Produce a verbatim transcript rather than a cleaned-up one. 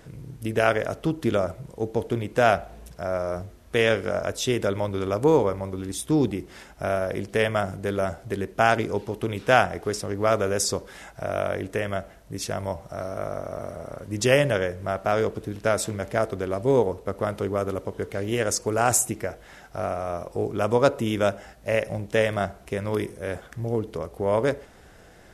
di dare a tutti l'opportunità uh, per accedere al mondo del lavoro, al mondo degli studi, uh, il tema della, delle pari opportunità, e questo riguarda adesso uh, il tema diciamo uh, di genere, ma pari opportunità sul mercato del lavoro per quanto riguarda la propria carriera scolastica uh, o lavorativa, è un tema che a noi è molto a cuore.